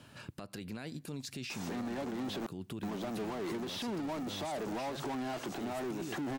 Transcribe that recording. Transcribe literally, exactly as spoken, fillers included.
Patrí k najikonickejším kultúry.